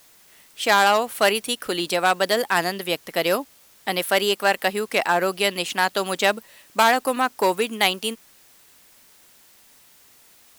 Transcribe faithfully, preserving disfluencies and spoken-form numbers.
શાળાઓ ફરીથી ખુલી જવા બદલ આનંદ વ્યક્ત કર્યો અને ફરી એકવાર કહ્યું કે આરોગ્ય નિષ્ણાતો મુજબ બાળકોમાં કોવિડ નાઇન્ટીન